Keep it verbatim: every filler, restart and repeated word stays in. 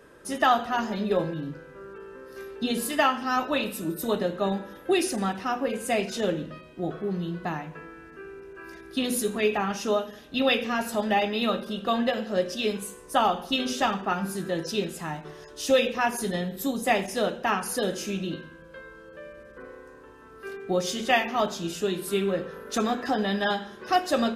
知道他很有名，也知道他为主做的工，为什么他会在这里？我不明白。天使回答说，因为他从来没有提供任何建造天上房子的建材，所以他只能住在这大社区里。我实在好奇，所以追问，怎么可能呢？他怎么